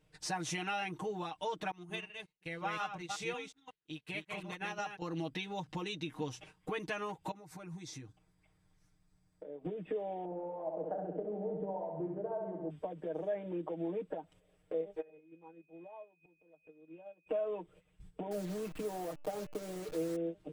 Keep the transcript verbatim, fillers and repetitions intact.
sancionada en Cuba, otra mujer que va a prisión y que es condenada por motivos políticos. Cuéntanos cómo fue el juicio. El juicio, a pesar de ser un juicio arbitrario por parte del régimen comunista eh, y manipulado por la seguridad del Estado, fue un juicio bastante eh,